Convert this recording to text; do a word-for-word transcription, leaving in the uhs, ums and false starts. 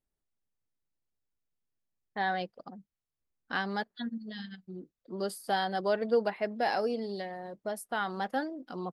فاهمك اه. عامة، بص انا برضو بحب قوي الباستا عامة. اما